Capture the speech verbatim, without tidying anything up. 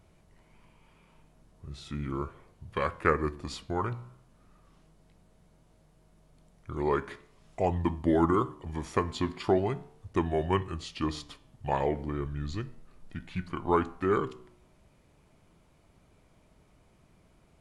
I see you're back at it this morning. You're like on the border of offensive trolling. At the moment, it's just mildly amusing. If you keep it right there,